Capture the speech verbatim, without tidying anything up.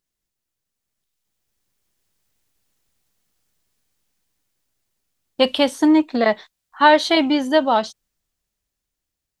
Ya kesinlikle her şey bizde baş.